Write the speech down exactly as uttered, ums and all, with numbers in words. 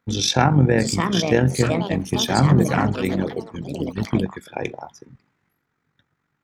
onze samenwerking versterken en gezamenlijk aandringen op hun onmiddellijke vrijlating.